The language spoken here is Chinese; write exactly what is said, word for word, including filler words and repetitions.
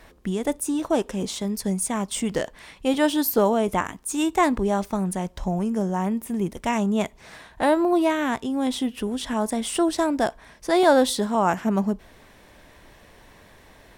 别的机会可以生存下去的，也就是所谓的、啊、鸡蛋不要放在同一个篮子里的概念。而木鸭啊，因为是筑巢在树上的，所以有的时候啊，他们会